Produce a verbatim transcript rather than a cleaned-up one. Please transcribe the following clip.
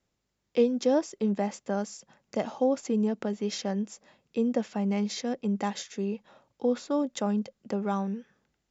angels investors that hold senior positions in the financial industry also joined the round